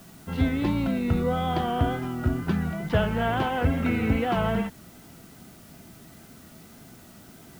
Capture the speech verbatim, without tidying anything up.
Jiwa, jangan biarkan